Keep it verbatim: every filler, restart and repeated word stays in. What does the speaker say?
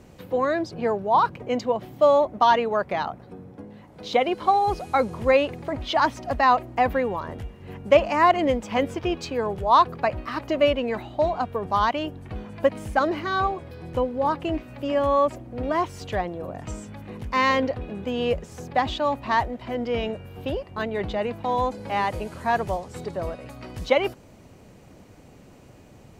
forms your walk into a full body workout. Jetty poles are great for just about everyone. They add an intensity to your walk by activating your whole upper body, but somehow the walking feels less strenuous. And the special patent-pending feet on your jetty poles add incredible stability. Jetty